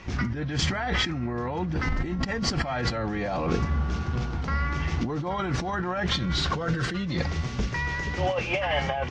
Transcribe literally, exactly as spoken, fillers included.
The distraction world intensifies our reality. We're going in four directions. Quadrophenia. Well, yeah, and uh